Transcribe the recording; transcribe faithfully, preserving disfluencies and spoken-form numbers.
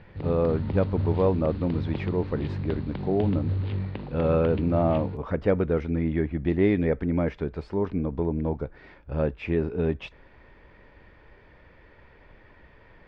я побывал на одном из вечеров Алисы Георгиевны Коунен, на, хотя бы даже на ее юбилей, но я понимаю, что это сложно, но было много...